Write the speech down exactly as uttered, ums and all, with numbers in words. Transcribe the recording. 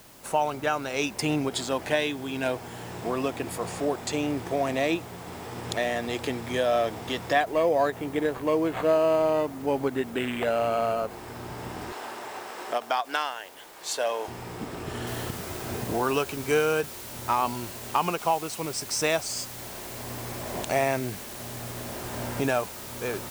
falling down to eighteen, which is okay. We, you know, we're looking for fourteen point eight, and it can uh, get that low, or it can get as low as uh, what would it be? Uh, about nine. So we're looking good. Um, I'm gonna call this one a success, and you know, it,